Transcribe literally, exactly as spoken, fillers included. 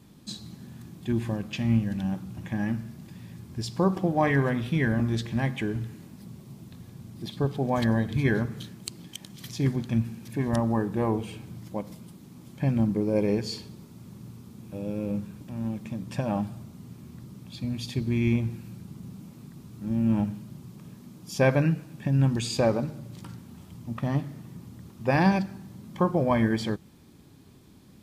do for a chain or not. Okay, this purple wire right here on this connector, this purple wire right here, let's see if we can figure out where it goes, what pin number that is. uh, I can't tell. Seems to be, I don't know, seven, pin number seven. Okay, that purple wire is our